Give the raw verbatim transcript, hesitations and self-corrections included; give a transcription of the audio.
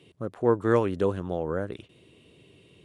My poor girl, you know him already.